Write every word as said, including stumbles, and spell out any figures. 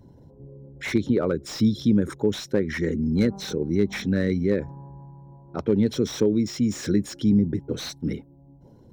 Všichni ale cítíme v kostech, že něco věčné je. A to něco souvisí s lidskými bytostmi.